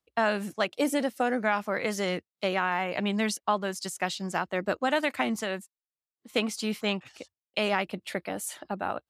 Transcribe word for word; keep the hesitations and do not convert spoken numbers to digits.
of like, is it a photograph or is it A I? I mean, there's all those discussions out there, but what other kinds of things do you think A I could trick us about?